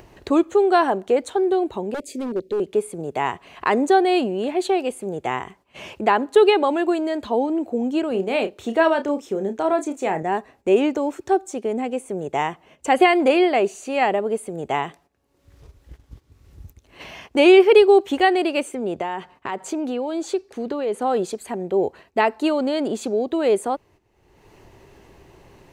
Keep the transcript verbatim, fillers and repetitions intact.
돌풍과 함께 천둥, 번개 치는 곳도 있겠습니다. 안전에 유의하셔야겠습니다. 남쪽에 머물고 있는 더운 공기로 인해 비가 와도 기온은 떨어지지 않아 내일도 후텁지근하겠습니다. 자세한 내일 날씨 알아보겠습니다. 내일 흐리고 비가 내리겠습니다. 아침 기온 십구 도에서 이십삼 도, 낮 기온은 이십오 도에서